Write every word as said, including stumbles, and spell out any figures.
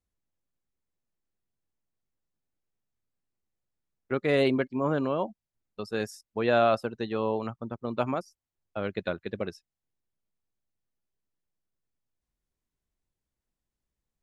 Creo que invertimos de nuevo, entonces voy a hacerte yo unas cuantas preguntas más, a ver qué tal, ¿qué te parece?